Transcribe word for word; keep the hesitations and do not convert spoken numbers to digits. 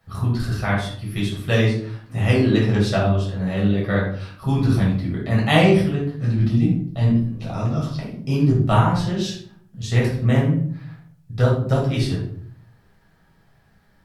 goed gegaard stukje vis of vlees, met een hele lekkere saus en een hele lekker groentegarnituur. En eigenlijk... En de bediening? En de aandacht? In de basis zegt men dat dat is het.